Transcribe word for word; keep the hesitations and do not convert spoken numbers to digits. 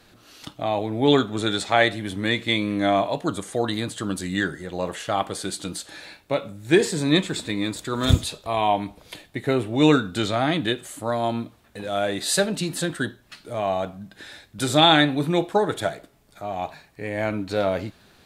Uh, when Willard was at his height, he was making uh, upwards of forty instruments a year. He had a lot of shop assistants. But this is an interesting instrument um, because Willard designed it from a seventeenth century uh, design with no prototype. Uh, and uh, he